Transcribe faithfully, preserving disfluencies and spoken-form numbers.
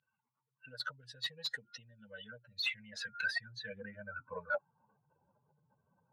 Las conversaciones que obtienen la mayor atención y aceptación se agregan al programa.